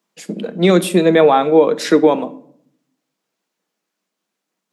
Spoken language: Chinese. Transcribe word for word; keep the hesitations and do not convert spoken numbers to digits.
什么的，你有去那边玩过吃过吗？